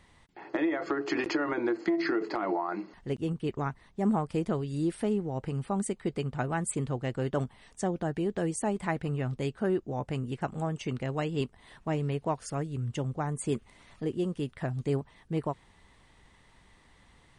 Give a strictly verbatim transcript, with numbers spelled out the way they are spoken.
Any effort to determine the future of Taiwan. 酈英傑話：任何企圖以非和平方式決定台灣前途嘅舉動，就代表對西太平洋地區和平以及安全嘅威脅，為美國所嚴重關切。酈英傑強調，美國